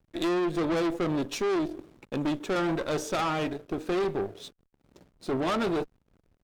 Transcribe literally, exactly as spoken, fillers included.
ears away from the truth and be turned aside to fables. So one of the